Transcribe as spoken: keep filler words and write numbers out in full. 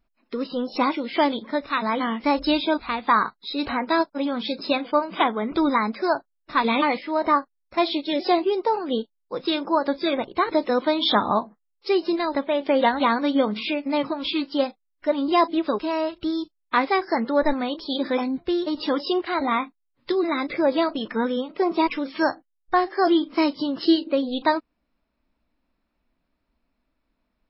独行侠主帅里克卡莱尔在接受采访时谈到了勇士前锋凯文杜兰特。卡莱尔说道，他是这项运动里我见过的最伟大的得分手。最近闹得沸沸扬扬的勇士内讧事件，格林要逼走 K D， 而在很多的媒体和 N B A 球星看来，杜兰特要比格林更加出色。巴克利在近期的一档